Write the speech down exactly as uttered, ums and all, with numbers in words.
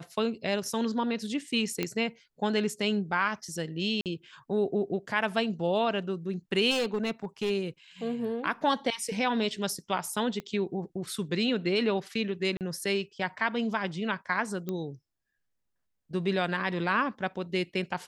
foi, é, são nos momentos difíceis, né? Quando eles têm embates ali, o, o, o cara vai embora do, do emprego, né? Porque uhum. acontece realmente uma situação de que o, o sobrinho dele ou o filho dele, não sei, que acaba invadindo a casa do, do bilionário lá para poder tentar